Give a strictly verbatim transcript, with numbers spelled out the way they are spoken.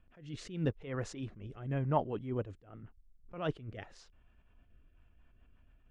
Had you seen the peer receive me, I know not what you would have done, but I can guess.